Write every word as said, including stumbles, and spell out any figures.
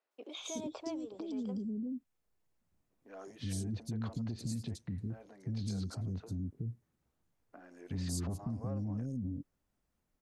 Üst yönetime bildirelim. Ya üst yönetimde kanıt isteyecek. Nereden getireceğiz kanıtı? Yani resim falan var mı?